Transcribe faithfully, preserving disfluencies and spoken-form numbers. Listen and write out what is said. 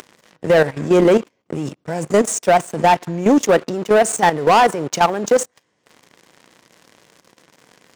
There, yearly, the President stressed that mutual interests and rising challenges